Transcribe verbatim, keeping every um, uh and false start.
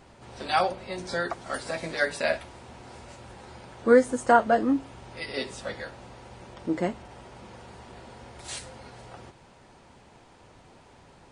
So now we'll insert our secondary set. Where's the stop button? It's right here. Okay.